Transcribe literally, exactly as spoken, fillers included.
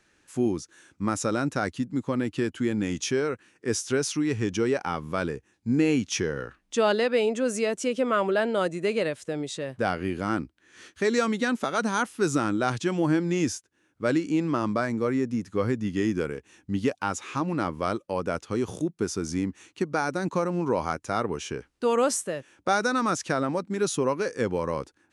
فوز مثلا تأکید میکنه که توی نیچر استرس روی هجای اوله، نیچر. جالب، این جزئیاتیه که معمولا نادیده گرفته میشه. دقیقاً. خیلی‌ها میگن فقط حرف بزن، لهجه مهم نیست. ولی این منبع انگار یه دیدگاه دیگه‌ای داره. میگه از همون اول عادتهای خوب بسازیم که بعداً کارمون راحت‌تر باشه. درسته. بعداً هم از کلمات میره سراغ عبارات.